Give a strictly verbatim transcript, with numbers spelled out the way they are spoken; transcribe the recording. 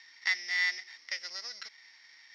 And then there's a little